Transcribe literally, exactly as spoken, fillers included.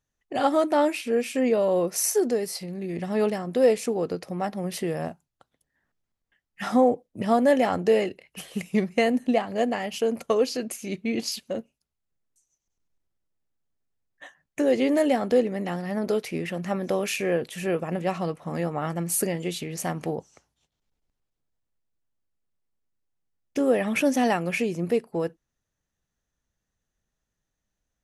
然后当时是有四对情侣，然后有两对是我的同班同学，然后然后那两对里面的两个男生都是体育生。对，就是那两队里面两个男生都是体育生，他们都是就是玩的比较好的朋友嘛，然后他们四个人就一起去散步。对，然后剩下两个是已经被国